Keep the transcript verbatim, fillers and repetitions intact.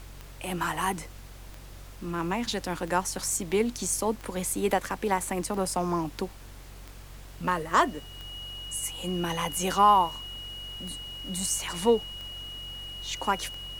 est malade. Ma mère jette un regard sur Sibylle qui saute pour essayer d'attraper la ceinture de son manteau. Malade? C'est une maladie rare. Du, du cerveau. Je crois qu'il